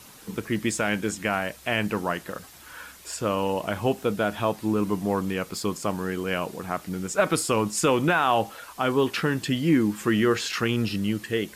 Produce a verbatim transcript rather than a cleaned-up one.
the creepy scientist guy, and a Riker. So I hope that that helped a little bit more in the episode summary layout what happened in this episode. So now I will turn to you for your strange new take.